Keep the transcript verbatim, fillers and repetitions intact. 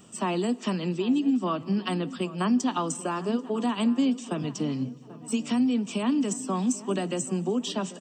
Zeile kann in wenigen Worten eine prägnante Aussage oder ein Bild vermitteln. Sie kann den Kern des Songs oder dessen Botschaft